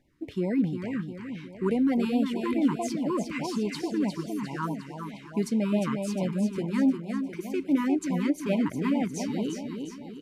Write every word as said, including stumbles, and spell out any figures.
비어입니다. 오랜만에 휴가를 마치고 다시 출근하고 있어요. 요즘에 아침에 눈 뜨면 크쌤이랑 정연쌤 만나야지.